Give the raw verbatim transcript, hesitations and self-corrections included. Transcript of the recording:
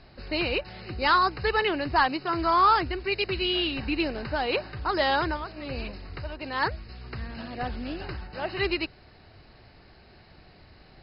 यहाँ अझै पनि हुनुहुन्छ हामीसँग एकदम प्रिटी प्रिटी दिदी हुनुहुन्छ है हेलो नमस्ते तपाईको नाम रजनी रजनी दिदी